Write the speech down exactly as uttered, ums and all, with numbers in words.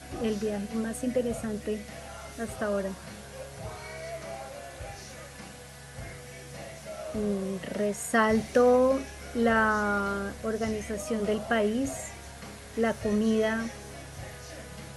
el viaje más interesante hasta ahora. Resalto la organización del país, la comida,